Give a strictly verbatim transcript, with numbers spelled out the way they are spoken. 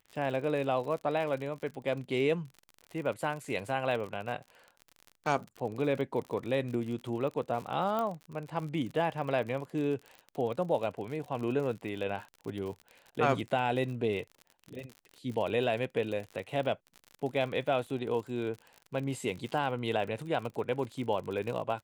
ใช่แล้วก็เลยเราก็ตอนแรกเรานึกว่าเป็นโปรแกรมเกมที่แบบสร้างเสียงสร้างอะไรแบบนั้นอะครับผมก็เลยไปกดกดเล่นดู YouTube แล้วกดตามอ้าวมันทำบีทได้ทำอะไรแบบเนี้ยคือผมต้องบอกกันผมไม่มีความรู้เรื่องดนตรีเลยนะคุณยูคเล่นกีตารับร์เล่นเบสเล่นคีย์บอร์ดเล่นอะไรไม่เป็นเลยแต่แค่แบบโปรแกรม เอฟ แอล Studio คือมันมีเสียงกีตาร์มันมีอะไรแบบเนี้ยทุกอย่างมันกดได้บนคีย์บอร์ดหมดเลยนึกออกปะ